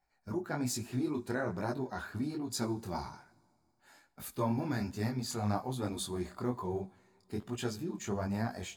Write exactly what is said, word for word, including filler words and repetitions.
Rukami si chvíľu trel bradu a chvíľu celú tvár. V tom momente myslel na ozvenu svojich krokov, keď počas vyučovania ešte